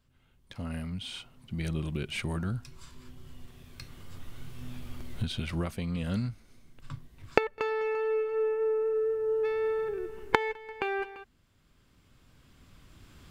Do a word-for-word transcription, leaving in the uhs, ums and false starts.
times to be a little bit shorter. This is roughing in.